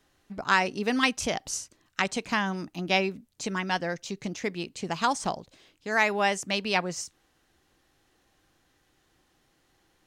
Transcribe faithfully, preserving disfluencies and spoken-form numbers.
I even my tips, I took home and gave to my mother to contribute to the household. Here I was, maybe I was